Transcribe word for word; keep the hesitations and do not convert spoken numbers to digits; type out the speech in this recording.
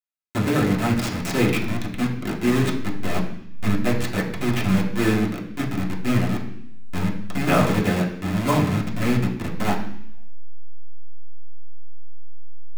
A very nice sensation to keep your ears picked up in expectation of hearing the beating again. You know that a moment may be